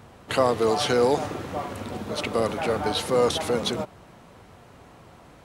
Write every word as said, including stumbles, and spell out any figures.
Carville's Hill, just about to jump his first fencing.